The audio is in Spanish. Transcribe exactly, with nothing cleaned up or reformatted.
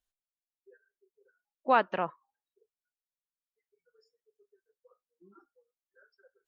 Cuatro.